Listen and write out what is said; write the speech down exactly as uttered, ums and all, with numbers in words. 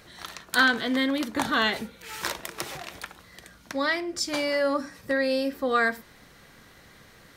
Um, and then we've got one, two, three, four,